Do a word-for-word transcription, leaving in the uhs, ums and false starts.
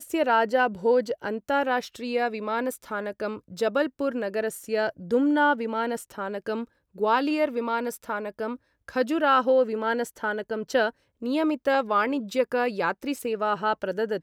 अस्य राजा भोज् अन्ताराष्ट्रिय विमानस्थानकं, जबलपुर नगरस्य दुम्ना विमानस्थानकं, ग्वालियर् विमानस्थानकं, खजुराहो विमानस्थानकं च नियमित वाणिज्यक यात्रिसेवाः प्रददति।